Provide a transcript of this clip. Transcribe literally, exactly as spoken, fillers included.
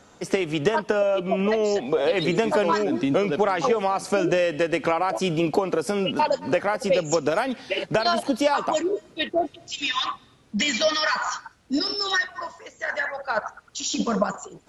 Este evident, nu, evident că nu încurajăm astfel de, de declarații, din contră, sunt declarații de bădărani, dar discuția e alta. Pe toți Simion dezonorați, nu numai profesia de avocat, ci și bărbații.